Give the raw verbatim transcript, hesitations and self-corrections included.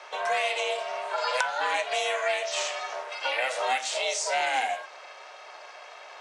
Pretty, and might be rich. Here's what she said.